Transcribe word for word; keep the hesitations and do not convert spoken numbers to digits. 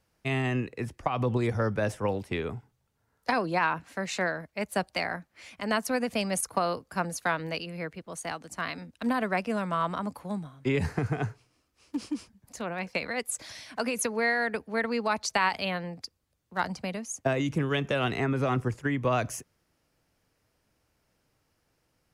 and it's probably her best role too. Oh, yeah, for sure. It's up there. And that's where the famous quote comes from that you hear people say all the time. I'm not a regular mom. I'm a cool mom. Yeah. It's one of my favorites. Okay, so where do, where do we watch that and Rotten Tomatoes? Uh, you can rent that on Amazon for three bucks.